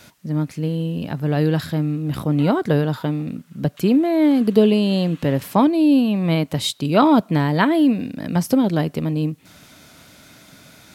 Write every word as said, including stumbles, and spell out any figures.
אז אמרת לי, אבל לא היו לכם מכוניות, לא היו לכם בתים גדולים, פלאפונים, תשתיות, נעליים, מה זאת אומרת לא הייתם עניים?